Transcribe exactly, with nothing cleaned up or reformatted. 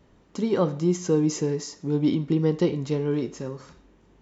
three of these services will be implemented in January itself